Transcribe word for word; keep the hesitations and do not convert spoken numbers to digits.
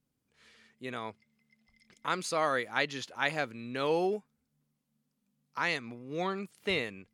you know, I'm sorry. I just, I have no, I am worn thin